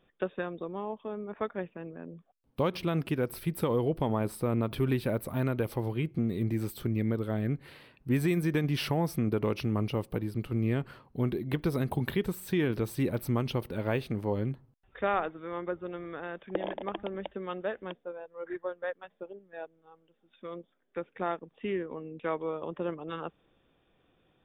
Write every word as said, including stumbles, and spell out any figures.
dass wir im Sommer auch ähm, erfolgreich sein werden. Deutschland geht als Vize-Europameister natürlich als einer der Favoriten in dieses Turnier mit rein. Wie sehen Sie denn die Chancen der deutschen Mannschaft bei diesem Turnier? Und gibt es ein konkretes Ziel, das Sie als Mannschaft erreichen wollen? Klar, also wenn man bei so einem äh, Turnier mitmacht, dann möchte man Weltmeister werden oder wir wollen Weltmeisterin werden. Ähm, das ist für uns das klare Ziel und ich glaube, unter dem anderen Aspekt